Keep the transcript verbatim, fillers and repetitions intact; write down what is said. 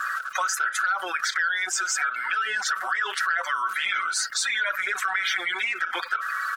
Plus, their travel experiences have millions of real traveler reviews, so you have the information you need to book the